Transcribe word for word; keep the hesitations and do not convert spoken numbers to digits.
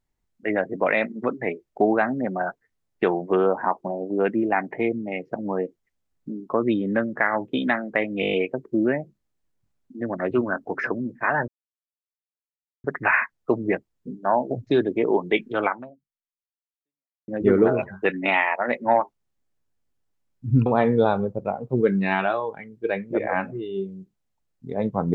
Bây giờ thì bọn em vẫn phải cố gắng để mà kiểu vừa học này vừa đi làm thêm này, xong rồi ừ, có gì nâng cao kỹ năng tay nghề các thứ ấy. Nhưng mà nói chung là cuộc sống thì khá là vất vả, công việc nó cũng chưa được cái ổn định cho lắm ấy. Nói Nhiều chung là lúc làm gần nhà nó lại ngon. không, anh làm thì thật ra cũng không gần nhà đâu, anh cứ đánh dự Đúng án rồi. thì, thì anh quản